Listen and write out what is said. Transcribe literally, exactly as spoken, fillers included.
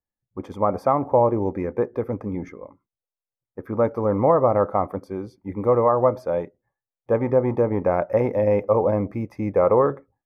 which is why the sound quality will be a bit different than usual. If you'd like to learn more about our conferences, you can go to our website, w w w dot a a o m p t dot org,